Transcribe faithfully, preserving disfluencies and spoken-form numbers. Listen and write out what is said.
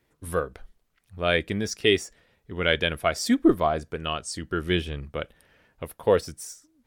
verb. Like in this case, it would identify supervise, but not supervision. But of course, it's